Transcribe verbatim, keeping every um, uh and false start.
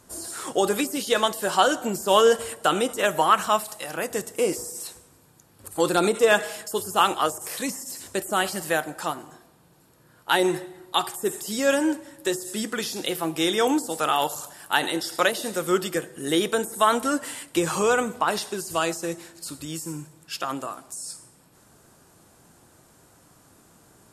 oder wie sich jemand verhalten soll, damit er wahrhaft errettet ist oder damit er sozusagen als Christ bezeichnet werden kann. Ein Akzeptieren des biblischen Evangeliums oder auch ein entsprechender würdiger Lebenswandel gehören beispielsweise zu diesen Standards.